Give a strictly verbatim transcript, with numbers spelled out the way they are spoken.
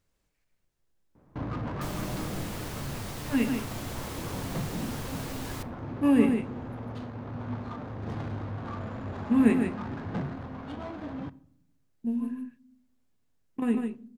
はい。はい。はい。うん、はい。